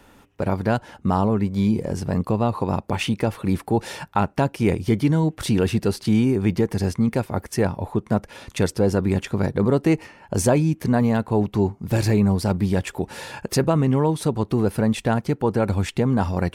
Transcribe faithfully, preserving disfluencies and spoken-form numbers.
Pravda, málo lidí z venkova chová pašíka v chlívku a tak je jedinou příležitostí vidět řezníka v akci a ochutnat čerstvé zabíjačkové dobroty, zajít na nějakou tu veřejnou zabíjačku. Třeba minulou sobotu ve Frenštátě pod Radhoštěm na Horečku